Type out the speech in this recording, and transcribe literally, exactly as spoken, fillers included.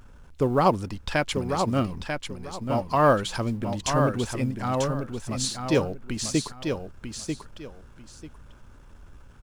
The route of the detachment the route is known, detachment is known, while ours, having been determined within the hour, must still be secret. Still be secret.